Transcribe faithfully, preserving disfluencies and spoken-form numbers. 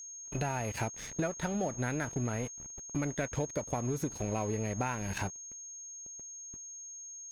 ได้ครับแล้วทั้งหมดนั้นน่ะคุณไม้มันกระทบกับความรู้สึกของเรายังไงบ้างอะครับ